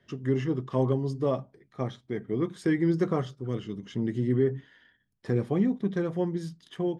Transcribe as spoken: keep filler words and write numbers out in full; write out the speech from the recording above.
Çok görüşüyorduk. Kavgamızı da karşılıklı yapıyorduk. Sevgimizi de karşılıklı paylaşıyorduk. Şimdiki gibi telefon yoktu. Telefon biz çok